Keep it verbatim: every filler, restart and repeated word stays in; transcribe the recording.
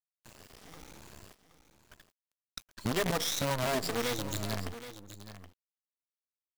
Мне больше всего нравится гулять с друзьями.